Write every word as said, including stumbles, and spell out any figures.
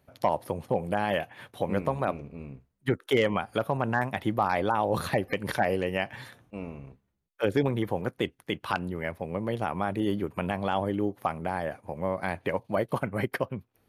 ตอบส่งๆได้อ่ะผมจะต้องแบบหยุดเกมอ่ะแล้วก็มานั่งอธิบายเล่าใครเป็นใครอะไรเงี้ยอืมเออซึ่งบางทีผมก็ติดติดพันอยู่ไงผมก็ไม่สามารถที่จะหยุดมานั่งเล่าให้ลูกฟังได้อ่ะผมก็อ่ะเดี๋ยวไว้ก่อนไว้ก่อน